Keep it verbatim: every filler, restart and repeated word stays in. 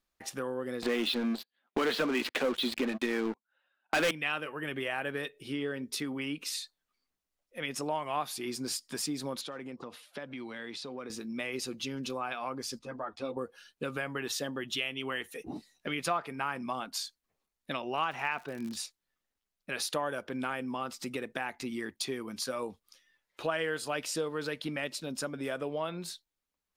to their organizations? What are some of these coaches going to do? I think now that we're going to be out of it here in two weeks, I mean, it's a long off season. This, the season won't start again until February. So what is it? May. So June, July, August, September, October, November, December, January. I mean, you're talking nine months, and a lot happens in a startup in nine months to get it back to year two. And so players like Silvers, like you mentioned, and some of the other ones,